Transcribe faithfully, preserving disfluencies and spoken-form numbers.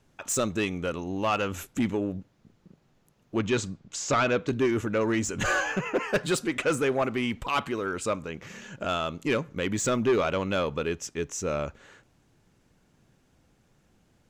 something that a lot of people would just sign up to do for no reason, just because they want to be popular or something. Um, you know, maybe some do, I don't know, but it's, it's, uh,